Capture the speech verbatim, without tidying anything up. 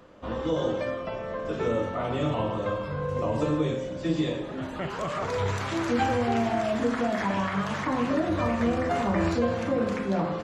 能够这个百年好合，老生贵子，谢谢。谢谢谢谢大家，百年好合，老生贵子哦。